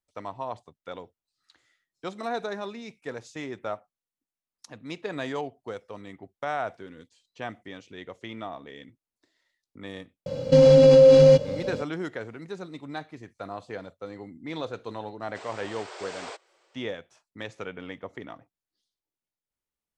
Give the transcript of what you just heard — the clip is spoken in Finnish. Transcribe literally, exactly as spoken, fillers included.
tämä haastattelu. Jos me lähdetään ihan liikkeelle siitä, että miten nämä joukkueet on niin kuin päätynyt Champions League-finaaliin, niin miten sä lyhykäisyydessä, miten sä niin kuin näkisit tämän asian, että niin kuin millaiset on ollut näiden kahden joukkueiden tiet mestareiden liigan finaaliin?